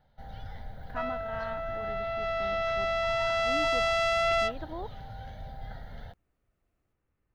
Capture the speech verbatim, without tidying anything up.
Kamera wurde gespielt von Rodrigo Pedro.